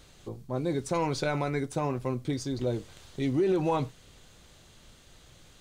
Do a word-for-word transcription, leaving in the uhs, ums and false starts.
My nigga Tony, shout out my nigga Tony from the Pick Six label. He really want